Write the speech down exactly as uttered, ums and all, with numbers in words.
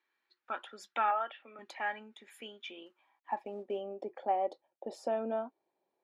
but was barred from returning to Fiji, having been declared persona